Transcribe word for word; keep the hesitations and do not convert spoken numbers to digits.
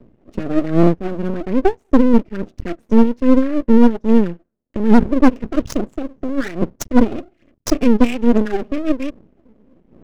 each other. And when I found that, I'm like, are you guys sitting on the couch texting each other? And I'm like, yeah. And I'm like, gosh, it's so foreign to me to engage with another human being.